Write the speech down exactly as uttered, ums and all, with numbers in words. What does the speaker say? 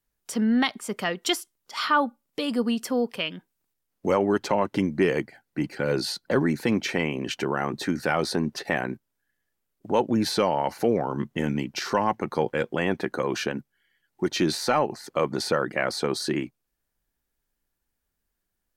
to Mexico. Just how big are we talking? Well, we're talking big because everything changed around two thousand ten. What we saw form in the tropical Atlantic Ocean, which is south of the Sargasso Sea.